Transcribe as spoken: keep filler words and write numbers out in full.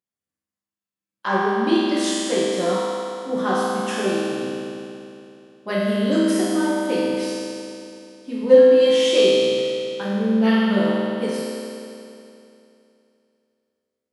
I will meet this traitor who has betrayed me. When he looks at my face, he will be ashamed and remember his